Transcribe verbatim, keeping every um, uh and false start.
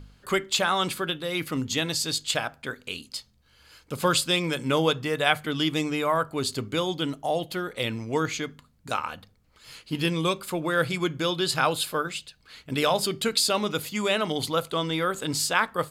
Quick challenge for today from Genesis chapter eight. The first thing that Noah did after leaving the ark was to build an altar and worship God. He didn't look for where he would build his house first, and he also took some of the few animals left on the earth and sacrificed